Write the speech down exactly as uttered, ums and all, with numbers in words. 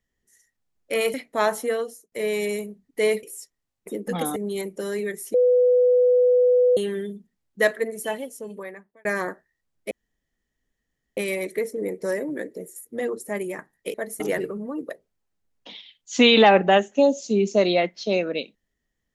eh, espacios eh, de siento que Ah, crecimiento, diversión y de aprendizaje son buenas para eh, el crecimiento de uno. Entonces, me gustaría, eh, parecería algo muy bueno. sí, la verdad es que sí sería chévere.